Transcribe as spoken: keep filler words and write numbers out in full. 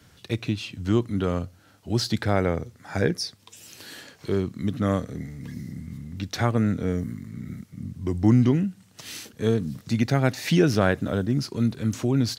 Eckig wirkender, rustikaler Hals äh, mit einer äh, Gitarrenbebundung. Äh, äh, die Gitarre hat vier Saiten allerdings und empfohlen ist